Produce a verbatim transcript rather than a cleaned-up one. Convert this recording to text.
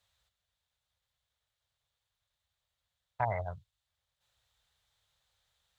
ใช่ครับ